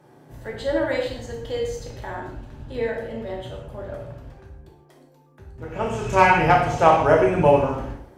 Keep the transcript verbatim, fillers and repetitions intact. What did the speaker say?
for generations of kids to come here in Rancho Cordova. There comes a time you have to stop revving the motor